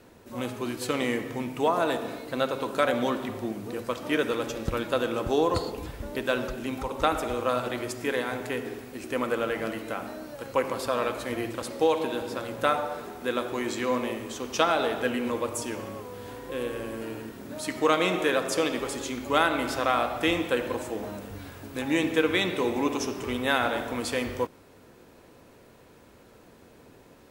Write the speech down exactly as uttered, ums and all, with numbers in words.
Un'esposizione puntuale che è andata a toccare molti punti, a partire dalla centralità del lavoro e dall'importanza che dovrà rivestire anche il tema della legalità, per poi passare alla questione dei trasporti, della sanità, della coesione sociale e dell'innovazione. Eh, sicuramente l'azione di questi cinque anni sarà attenta e profonda. Nel mio intervento ho voluto sottolineare come sia importante